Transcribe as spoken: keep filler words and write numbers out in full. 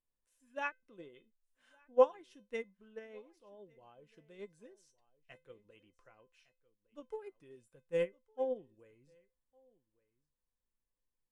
Exactly. Why should they blaze, or why should they exist? Echoed Lady Prouch. The point is that they always